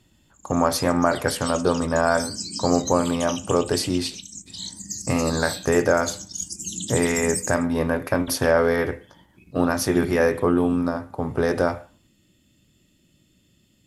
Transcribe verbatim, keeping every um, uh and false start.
cómo hacían marcación abdominal, cómo ponían prótesis en las tetas. Eh, también alcancé a ver una cirugía de columna completa.